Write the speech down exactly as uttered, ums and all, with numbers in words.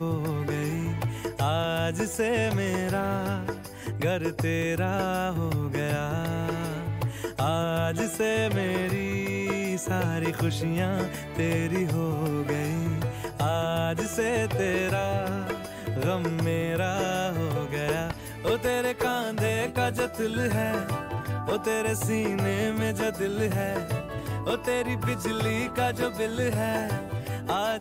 हो गई। आज से मेरा घर तेरा हो गया, आज से मेरी सारी खुशियाँ तेरी हो गई। आज से तेरा गम मेरा हो गया। ओ तेरे कांधे का जो दिल है, ओ तेरे सीने में जो दिल है, ओ तेरी बिजली का जो बिल है, आज